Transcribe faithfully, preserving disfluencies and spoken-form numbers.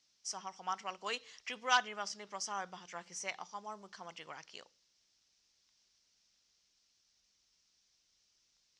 চহৰ সমান্তৰালকৈ ত্ৰিপুৰা নিৰ্বাচনী প্ৰচাৰ অব্যাহত ৰাখিছে অসমৰ মুখ্যমন্ত্ৰীগৰাকীয়েও